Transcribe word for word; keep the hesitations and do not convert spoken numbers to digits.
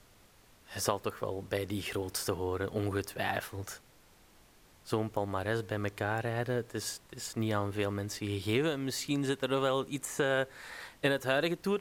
Hij zal toch wel bij die grootste horen, ongetwijfeld. Zo'n palmares bij elkaar rijden, het is, het is niet aan veel mensen gegeven. En misschien zit er wel iets uh, in het huidige Tour